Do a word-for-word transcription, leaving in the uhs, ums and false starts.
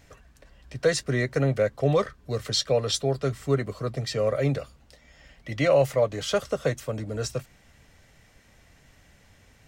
Die tydsberekening wek kommer oor fiskale storting voor die begrotingsjaar eindig. Die D A vra deursigtigheid van die minister